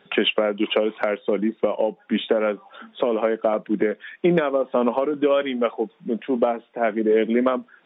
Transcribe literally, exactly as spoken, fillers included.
کشور دچار ترسالیس و آب بیشتر از سالهای قبل بوده. این نوسان‌ها رو داریم و خب تو بحث تغییر اقلیم هم